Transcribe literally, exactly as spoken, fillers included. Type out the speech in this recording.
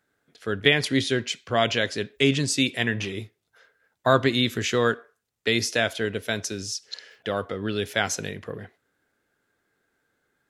for advanced research projects at Agency Energy, ARPA-E for short, based after Defense's DARPA. Really fascinating program.